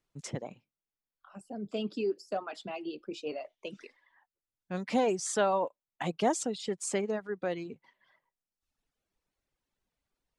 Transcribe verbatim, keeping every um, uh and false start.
today. Awesome. Thank you so much, Maggie. Appreciate it. Thank you. Okay. So I guess I should say to everybody,